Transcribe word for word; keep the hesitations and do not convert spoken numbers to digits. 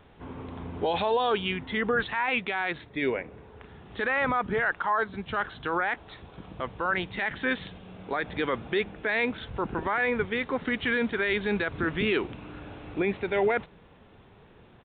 Well, hello YouTubers, how you guys doing? Today I'm up here at Cars and Trucks Direct of Boerne, Texas. I'd like to give a big thanks for providing the vehicle featured in today's in-depth review. Links to their website